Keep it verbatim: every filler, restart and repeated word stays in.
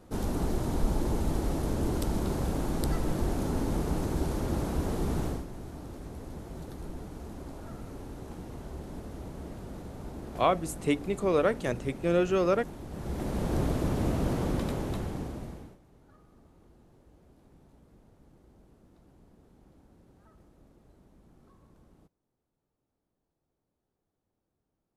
Abi biz teknik olarak, yani teknoloji olarak